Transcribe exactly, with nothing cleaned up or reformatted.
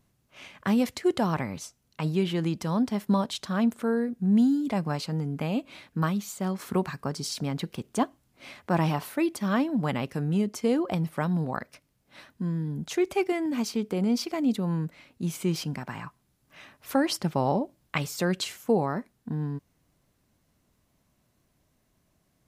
I have two daughters. I usually don't have much time for me 라고 하셨는데 myself로 바꿔주시면 좋겠죠? But I have free time when I commute to and from work. 음, 출퇴근하실 때는 시간이 좀 있으신가 봐요. First of all, I search for 음,